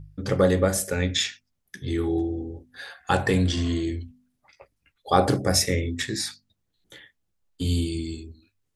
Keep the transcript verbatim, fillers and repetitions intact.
Eu trabalhei bastante. Eu atendi quatro pacientes e